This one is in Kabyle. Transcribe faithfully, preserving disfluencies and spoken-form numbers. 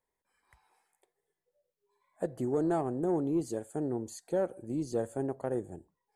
Adiwenni aɣelnaw n yizerfan n umeskar d yizerfan uqriben.